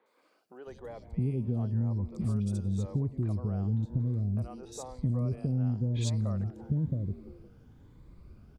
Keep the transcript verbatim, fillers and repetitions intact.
really grabbed me on your album. The first is uh, When You Come Around. And on this song you brought in uh, Shane Carter.